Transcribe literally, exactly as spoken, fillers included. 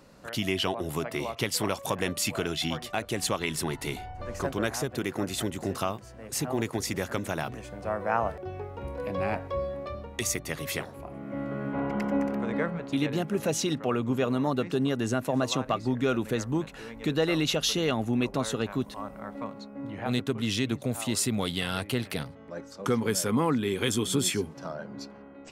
Qui les gens ont voté, quels sont leurs problèmes psychologiques, à quelle soirée ils ont été. Quand on accepte les conditions du contrat, c'est qu'on les considère comme valables. Et c'est terrifiant. Il est bien plus facile pour le gouvernement d'obtenir des informations par Google ou Facebook que d'aller les chercher en vous mettant sur écoute. On est obligé de confier ses moyens à quelqu'un. Comme récemment, les réseaux sociaux.